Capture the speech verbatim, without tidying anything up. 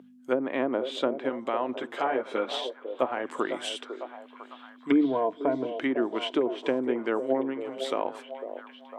Then Annas sent him bound to Caiaphas, the high priest. Meanwhile, Simon Peter was still standing there warming himself.